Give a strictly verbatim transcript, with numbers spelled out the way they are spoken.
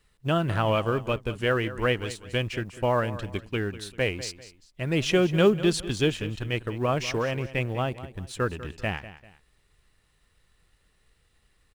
None, however, but the very bravest ventured far into the cleared space, and they showed no disposition to make a rush or anything like a concerted attack.